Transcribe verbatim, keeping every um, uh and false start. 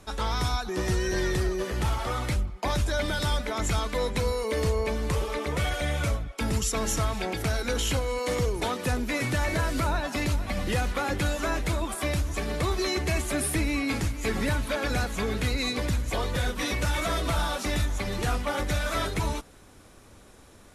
Allez, on te met la grâce à gogo. Tous ensemble on fait le show. On t'invite à la magie, y a pas de raccourci. Oublie tes soucis, c'est bien faire la folie. On t'invite à la magie, y a pas de